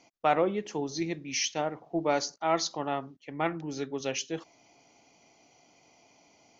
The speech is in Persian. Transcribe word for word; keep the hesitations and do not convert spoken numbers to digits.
برای توضیح بیشتر خوب است عرض کنم که من روز گذشته